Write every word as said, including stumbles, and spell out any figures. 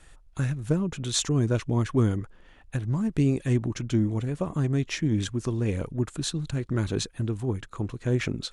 I have vowed to destroy that white worm, and my being able to do whatever I may choose with the lair would facilitate matters and avoid complications.